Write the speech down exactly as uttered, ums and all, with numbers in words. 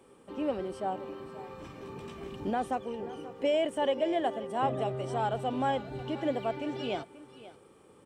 किवें वञे शहर ना सकू पैर सारे गले लथन झाग झागते शहर असां मां कितने दफ़ा तिलकियां